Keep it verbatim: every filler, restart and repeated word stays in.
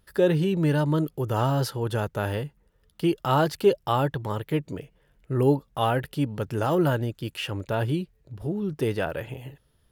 कर ही मेरा मन उदास हो जाता है कि आज के आर्ट मार्केट में लोग आर्ट की बदलाव लाने की क्षमता ही भूलते जा रहे हैं।